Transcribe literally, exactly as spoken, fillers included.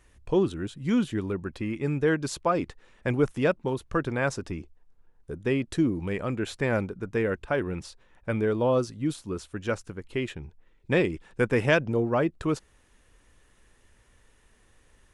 Posers use your liberty in their despite, and with the utmost pertinacity, that they too may understand that they are tyrants, and their laws useless for justification, nay, that they had no right to a